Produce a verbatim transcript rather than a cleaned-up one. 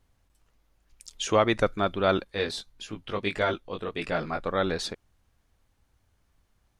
Su hábitat natural es subtropical o tropical matorrales secos.